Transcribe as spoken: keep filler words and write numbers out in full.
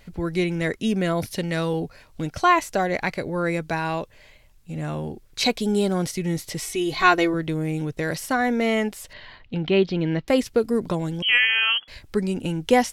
people were getting their emails to know when class started, I could worry about, you know, checking in on students to see how they were doing with their assignments, engaging in the Facebook group, going, bringing in guest